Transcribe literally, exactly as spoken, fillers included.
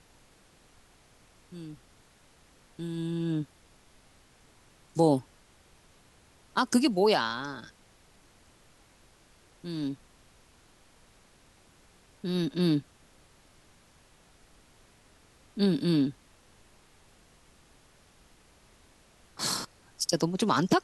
음, 음, 뭐. 아, 그게 뭐야. 음, 음, 음, 음, 음. 진짜 너무 좀 안타